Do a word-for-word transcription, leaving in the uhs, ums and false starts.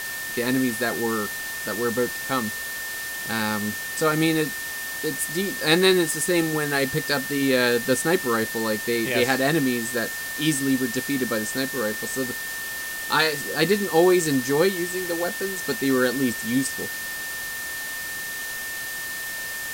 the enemies that were that were about to come. Um, so I mean, it it's deep, and then it's the same when I picked up the uh, the sniper rifle. Like they, yes. they had enemies that easily were defeated by the sniper rifle. So the, I I didn't always enjoy using the weapons, but they were at least useful.